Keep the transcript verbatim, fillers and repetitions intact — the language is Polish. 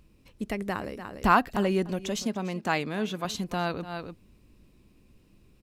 i tak dalej. Tak, ale jednocześnie pamiętajmy, że właśnie ta